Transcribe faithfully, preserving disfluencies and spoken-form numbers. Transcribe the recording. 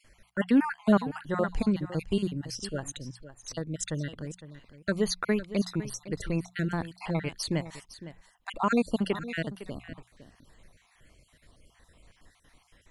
"I do not know what your opinion may be, Missus Weston," said Mister Knightley, "of this great intimacy between Emma and Harriet Smith, but I think it a bad thing.